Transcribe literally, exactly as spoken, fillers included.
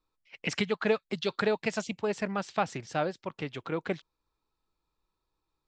Es que yo creo, yo creo que esa sí puede ser más fácil, ¿sabes? Porque yo creo que el